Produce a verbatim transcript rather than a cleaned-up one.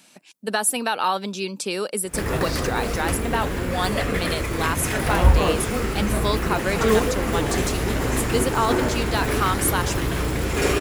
The best thing about Olive and June too is it's a quick dry. It dries in about one minute, lasts for five days, and full coverage in up to one to two weeks. Visit olive and june dot com slash